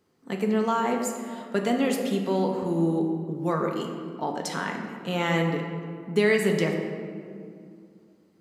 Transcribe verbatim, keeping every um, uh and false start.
like in their lives. But then there's people who worry all the time. And there is a difference.